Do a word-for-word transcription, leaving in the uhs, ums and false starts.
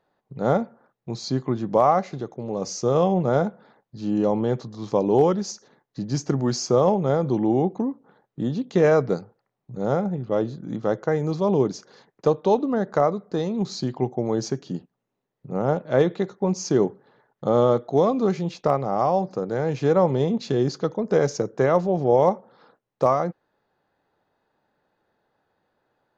né? Um ciclo de baixa, de acumulação, né? De aumento dos valores, de distribuição, né? Do lucro e de queda, né? E vai, e vai caindo os valores. Então, todo mercado tem um ciclo como esse aqui, né? Aí, o que, que aconteceu? Uh, quando a gente está na alta, né? Geralmente, é isso que acontece. Até a vovó tá